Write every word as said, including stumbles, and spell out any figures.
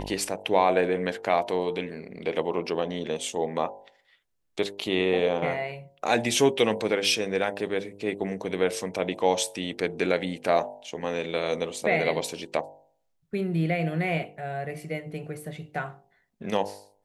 richiesta attuale del mercato del, del lavoro giovanile, insomma, perché Ok. eh, al di sotto non potrei scendere anche perché comunque deve affrontare i costi per- della vita, insomma, nel- nello stare nella Bene, vostra città. quindi lei non è eh, residente in questa città. No.